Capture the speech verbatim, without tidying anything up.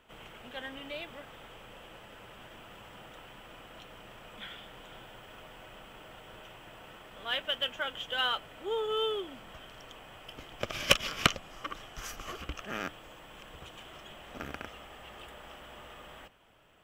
We got a new neighbor. Life at the truck stop. Woohoo!